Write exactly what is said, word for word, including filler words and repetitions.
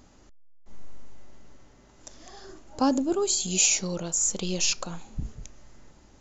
подбрось еще раз решка